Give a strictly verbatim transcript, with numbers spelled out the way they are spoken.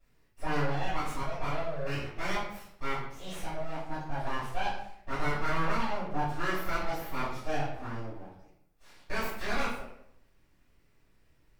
Saya rasanya paling mantap tapi semua korporasi pada tawaran buat masa besar depan. Mas Aras